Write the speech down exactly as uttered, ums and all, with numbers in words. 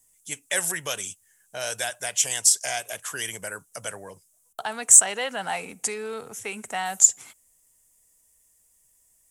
give everybody uh, that that chance at at creating a better a better world. I'm excited, and I do think that